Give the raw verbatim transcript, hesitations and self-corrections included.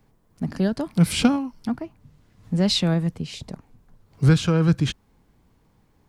נקריא אותו? אפשר. אוקיי. זה שאוהב את אשתו. ושאוהב את אשתו.